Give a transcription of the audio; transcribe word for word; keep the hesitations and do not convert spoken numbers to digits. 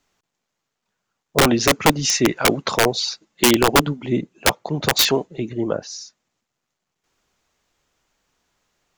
On les applaudissait à outrance, et ils redoublaient leurs contorsions et grimaces.